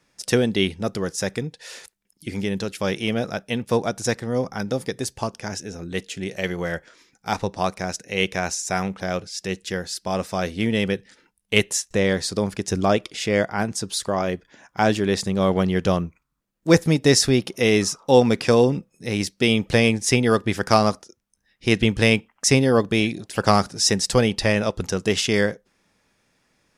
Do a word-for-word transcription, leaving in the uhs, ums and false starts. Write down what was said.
It's two N D, not the word second. You can get in touch via email at info at the second row. And don't forget, this podcast is literally everywhere. Apple Podcast, Acast, SoundCloud, Stitcher, Spotify, you name it. It's there. So don't forget to like, share and subscribe as you're listening or when you're done. With me this week is Eoin McKeown. He's been playing senior rugby for Connacht. He had been playing senior rugby for Connacht since twenty ten up until this year.